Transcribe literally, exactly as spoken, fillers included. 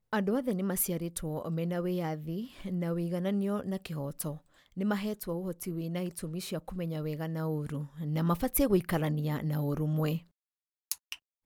Andũ othe nĩ maciarĩtwo mena wĩyathi na wĩigananio na kĩhoto. Nĩ mahetwo ũhoti wĩna itũmi cia kũmenya wega na ũũru na mabatiĩ gũikarania na ũrũmwe.